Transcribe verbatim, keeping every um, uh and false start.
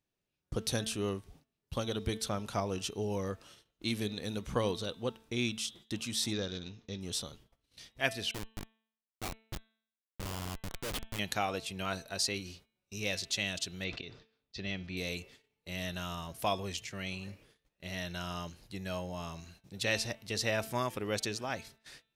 potential of playing at a big time college or even in the pros? At what age did you see that in, in your son? After in college, you know, I, I say he, he has a chance to make it to the N B A and um, follow his dream, and um, you know, um, just just have fun for the rest of his life.